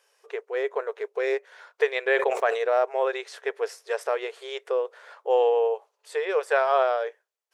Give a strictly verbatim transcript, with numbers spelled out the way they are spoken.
que puede, con lo que puede, teniendo de compañero a Modric, que pues ya está viejito, o sí, o sea,